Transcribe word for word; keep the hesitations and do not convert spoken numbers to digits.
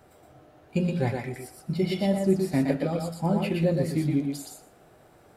In practice, just as with Santa Claus, all children receive gifts.